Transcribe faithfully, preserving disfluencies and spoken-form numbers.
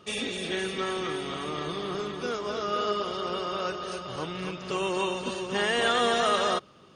हम तो हैं